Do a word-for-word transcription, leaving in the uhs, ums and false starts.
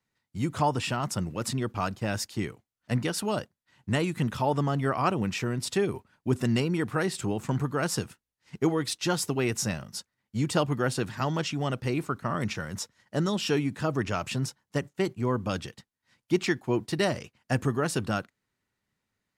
You call the shots on what's in your podcast queue. And guess what? Now you can call them on your auto insurance too with the Name Your Price tool from Progressive. It works just the way it sounds. You tell Progressive how much you want to pay for car insurance, and they'll show you coverage options that fit your budget. Get your quote today at progressive dot com.